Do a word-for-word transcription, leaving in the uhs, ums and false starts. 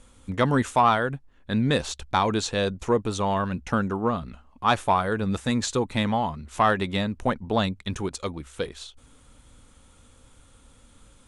Montgomery fired and missed, bowed his head, threw up his arm, and turned to run. I fired, and the thing still came on, fired again, point blank, into its ugly face.